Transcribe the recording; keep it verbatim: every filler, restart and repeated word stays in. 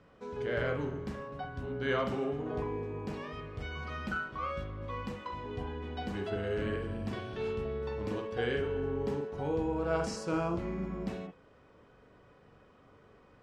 Quero de amor viver no teu coração.